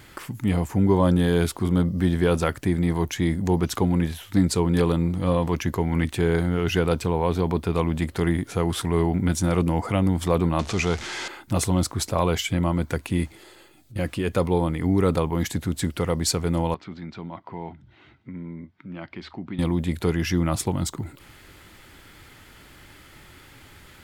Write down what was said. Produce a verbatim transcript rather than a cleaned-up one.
jeho fungovanie, skúsme byť viac aktívni voči vôbec komunite cudzincov, nielen voči komunite žiadateľov azyl, alebo teda ľudí, ktorí sa usilujú medzinárodnú ochranu, vzhľadom na to, že na Slovensku stále ešte nemáme taký nejaký etablovaný úrad alebo inštitúciu, ktorá by sa venovala cudzincom ako nejakej skupine ľudí, ktorí žijú na Slovensku.